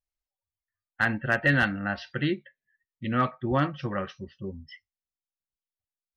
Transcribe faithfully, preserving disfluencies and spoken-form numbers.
Entretenen l'esperit i no actuen sobre els costums.